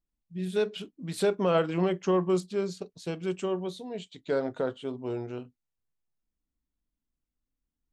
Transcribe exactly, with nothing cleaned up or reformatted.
Biz hep biz hep mercimek çorbası diye sebze çorbası mı içtik yani kaç yıl boyunca?